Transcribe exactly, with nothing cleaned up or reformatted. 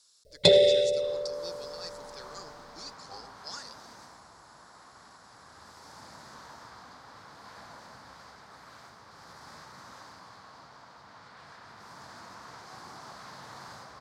The creatures that want to live a life of their own, we call wild.